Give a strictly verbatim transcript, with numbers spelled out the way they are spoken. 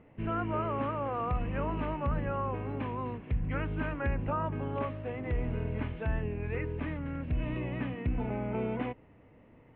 Sabah yoluma yol, gözüme tablo senin güzel resim.